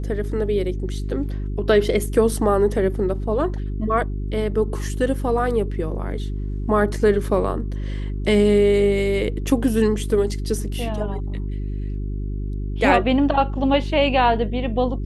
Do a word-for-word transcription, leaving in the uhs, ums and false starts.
tarafında bir yere gitmiştim. O da işte eski Osmanlı tarafında falan. Mar- e, böyle kuşları falan yapıyorlar. Martıları falan. E, çok üzülmüştüm açıkçası küçükken. Ya. Ya Gel. benim de aklıma şey geldi. Biri balık